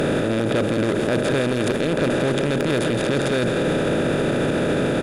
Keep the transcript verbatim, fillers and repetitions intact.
W. Attorney's Incorporated, unfortunately, has been selected